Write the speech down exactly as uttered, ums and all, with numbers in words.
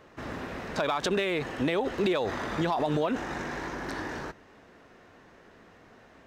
Thời báo chấm D nếu điều như họ mong muốn.